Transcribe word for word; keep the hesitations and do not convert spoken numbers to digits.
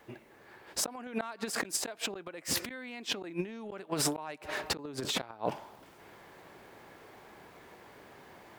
Someone who not just conceptually but experientially knew what it was like to lose a child.